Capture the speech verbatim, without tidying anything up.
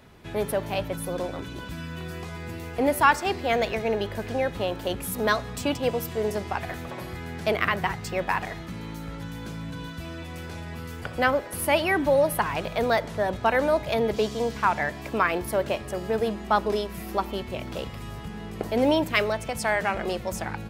and it's okay if it's a little lumpy. In the saute pan that you're going to be cooking your pancakes, melt two tablespoons of butter and add that to your batter. Now set your bowl aside and let the buttermilk and the baking powder combine so it gets a really bubbly, fluffy pancake. In the meantime, let's get started on our maple syrup.